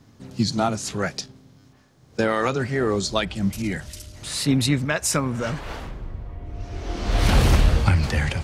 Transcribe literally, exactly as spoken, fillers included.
He's not a threat. There are other heroes like him here. Seems you've met some of them. I'm Daredevil.